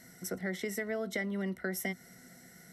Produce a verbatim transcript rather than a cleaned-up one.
with her. She's a real genuine person.